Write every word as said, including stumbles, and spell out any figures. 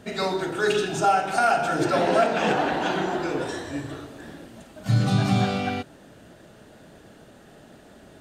They go to Christian psychiatrists, don't they?